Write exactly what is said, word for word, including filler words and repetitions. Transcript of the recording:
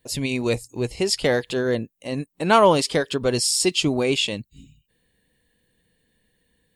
to me with, with his character and, and, and not only his character but his situation.